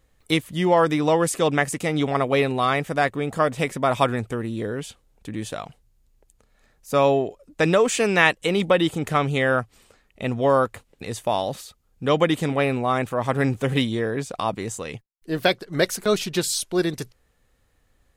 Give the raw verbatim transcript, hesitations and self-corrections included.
If you are the lower skilled Mexican, you want to wait in line for that green card, it takes about one hundred thirty years to do so. So the notion that anybody can come here and work is false. Nobody can wait in line for one hundred thirty years, obviously. In fact, Mexico should just split into